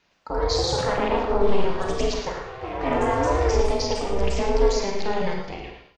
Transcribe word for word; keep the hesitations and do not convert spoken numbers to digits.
Comenzó su carrera como mediocampista, pero luego decidió convertirse en centro delantero.